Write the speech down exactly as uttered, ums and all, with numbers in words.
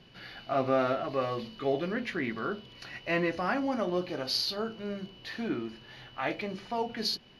of a, of a golden retriever, and if I want to look at a certain tooth, I can focus